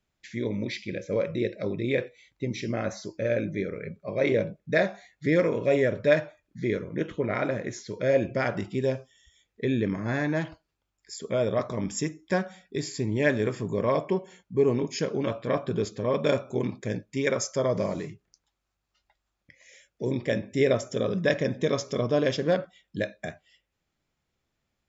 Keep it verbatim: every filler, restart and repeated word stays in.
فيهم مشكلة سواء ديت أو ديت تمشي مع السؤال فيرو، يبقى غير ده فيرو غير ده فيرو. ندخل على السؤال بعد كده اللي معانا، السؤال رقم ستة. السينيال ريفرجراتو برونوتشا una tratta di strada con cantiera stradale. con cantiera stradale، ده كانتيرا استرادالي يا شباب؟ لأ،